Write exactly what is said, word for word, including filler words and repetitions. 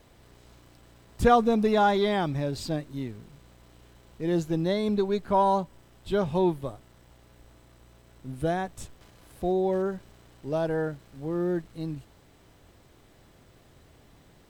Tell them the I Am has sent you. It is the name that we call Jehovah. That four-letter word in